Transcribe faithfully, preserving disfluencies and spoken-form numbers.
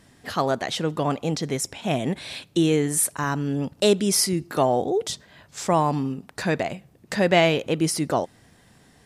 colour that should have gone into this pen is um, Ebisu Gold from Kobe. Kobe Ebisu Gold.